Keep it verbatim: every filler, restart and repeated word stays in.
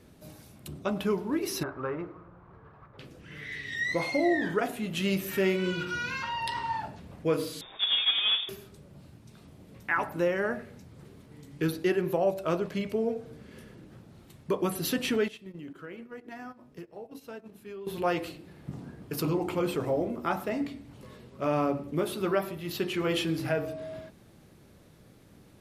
Until recently, the whole refugee thing was out there. It involved other people. But with the situation in Ukraine right now, it all of a sudden feels like it's a little closer home, I think. Uh, most of the refugee situations have